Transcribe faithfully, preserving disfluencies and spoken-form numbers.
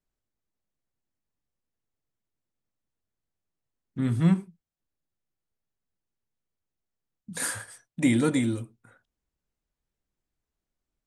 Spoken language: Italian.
Mhm. Dillo, dillo.